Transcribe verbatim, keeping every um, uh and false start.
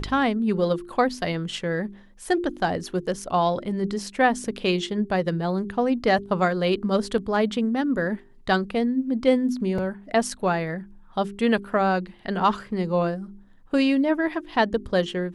time, you will, of course, I am sure, sympathize with us all in the distress occasioned by the melancholy death of our late most obliging member, Duncan Dinsmuir, Esquire, of Dunacrog and Auchnagoil, who you never have had the pleasure of